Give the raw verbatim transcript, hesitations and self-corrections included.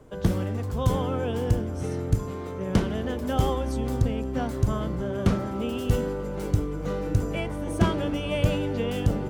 Joining the chorus, they're running a note to make the harmony. It's the song of the angels,